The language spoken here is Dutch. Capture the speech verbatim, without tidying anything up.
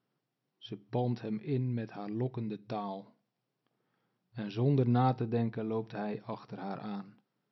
Ze palmt hem in met haar lokkende taal. En zonder na te denken loopt hij achter haar aan.